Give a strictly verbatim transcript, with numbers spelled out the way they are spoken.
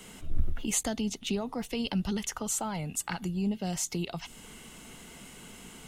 He studied geography and political science at the University of